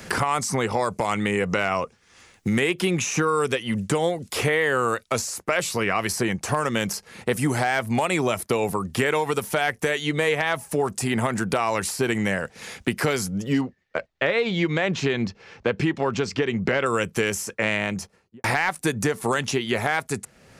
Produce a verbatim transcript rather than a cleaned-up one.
constantly harp on me about making sure that you don't care, especially obviously in tournaments, if you have money left over. Get over the fact that you may have fourteen hundred dollars sitting there, because you, A, you mentioned that people are just getting better at this, and you have to differentiate. You have to